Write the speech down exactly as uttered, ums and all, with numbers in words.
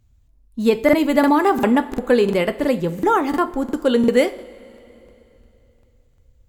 எத்தனை விதமான வண்ணப்பூக்கள் இந்த இடத்துல எவ்வளவு அழகா பூத்து குலுங்குது.